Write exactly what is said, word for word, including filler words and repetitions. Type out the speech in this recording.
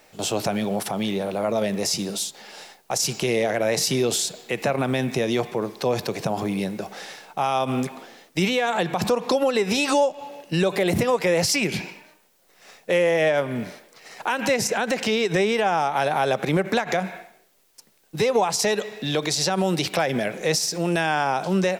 nosotros también como familia, la verdad, bendecidos. Así que agradecidos eternamente a Dios por todo esto que estamos viviendo. Um, diría el pastor, ¿cómo le digo lo que les tengo que decir? Eh, antes, antes que de ir a, a, a la primer placa, debo hacer lo que se llama un disclaimer. Es una, un, de,